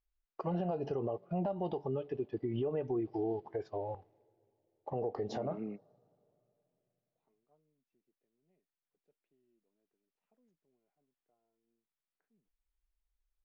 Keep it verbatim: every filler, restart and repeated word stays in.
그런 생각이 들어. 막 횡단보도 건널 때도 되게 위험해 보이고, 그래서 그런 거 괜찮아? 음, 관광지이기 때문에 어차피 너네들은 차로 이동을 하니까 큰